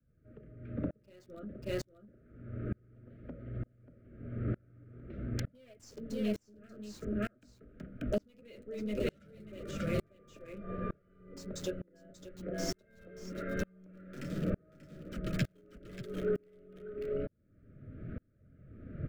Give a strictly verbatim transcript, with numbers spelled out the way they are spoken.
Cast one, cast one. Yeah, it's yeah, it's underneath the house. Let's make a bit of room, make a bit of room, bench tray, bench tray. Some stuff in there, stuff in there.